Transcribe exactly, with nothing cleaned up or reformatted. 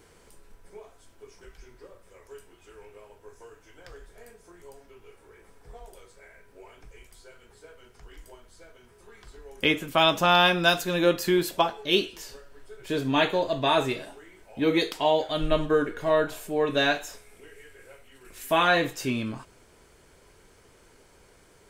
Plus, prescription drug coverage with zero dollar preferred generics and free home delivery. Call us at one eight seven seven, three one seven, three zero. Eighth and final time. That's going to go to spot eight, which is Michael Abazia. You'll get all unnumbered cards for that five team.